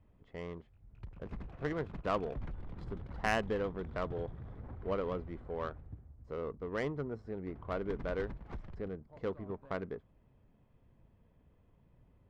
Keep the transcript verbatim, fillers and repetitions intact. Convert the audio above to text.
change. It's pretty much double, just a tad bit over double what it was before. So the range on this is going to be quite a bit better. It's going to kill people quite a bit.